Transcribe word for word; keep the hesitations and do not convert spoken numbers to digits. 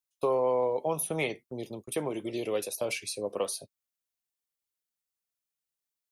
что он сумеет мирным путем урегулировать оставшиеся вопросы.